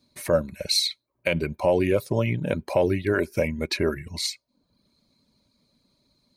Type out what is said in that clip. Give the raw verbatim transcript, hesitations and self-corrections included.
firmness, and in polyethylene and polyurethane materials.